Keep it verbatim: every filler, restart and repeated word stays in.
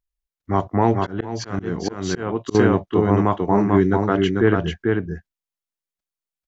Макмал полицияны от сыяктуу өнүктөгөн макмал күйүнүк ачып берди.